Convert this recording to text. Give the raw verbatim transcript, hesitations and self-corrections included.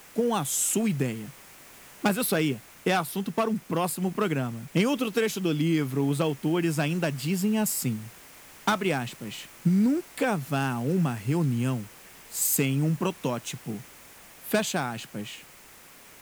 com a sua ideia. Mas isso aí é assunto para um próximo programa. Em outro trecho do livro, os autores ainda dizem assim, abre aspas, nunca vá a uma reunião sem um protótipo, fecha aspas.